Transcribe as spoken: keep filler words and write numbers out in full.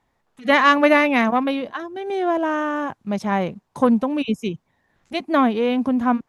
จะได้อ้างไม่ได้ไงว่าไม่อ้าวไม่มีเวลาไม่ใช่คนต้องมีสินิดหน่อยเองคุณทำ